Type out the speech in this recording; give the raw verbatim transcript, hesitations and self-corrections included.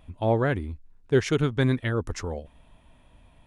Already, there should have been an air patrol.